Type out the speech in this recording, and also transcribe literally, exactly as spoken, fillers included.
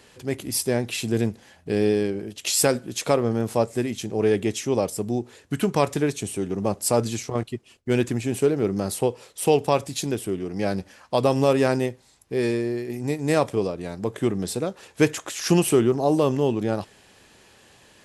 etmek isteyen kişilerin e, kişisel çıkar ve menfaatleri için oraya geçiyorlarsa, bu bütün partiler için söylüyorum. Ben sadece şu anki yönetim için söylemiyorum. Ben sol, sol parti için de söylüyorum. Yani adamlar yani e, ne, ne yapıyorlar yani, bakıyorum mesela ve şunu söylüyorum, Allah'ım ne olur yani